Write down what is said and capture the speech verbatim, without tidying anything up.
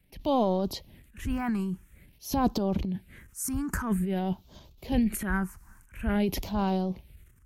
bod rhieni Sadwrn sy'n cofio cyntaf rhaid cael.